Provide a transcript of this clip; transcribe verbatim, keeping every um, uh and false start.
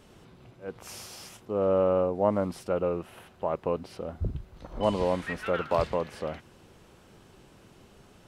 It's the one instead of bipod, so one of the ones instead of bipod, so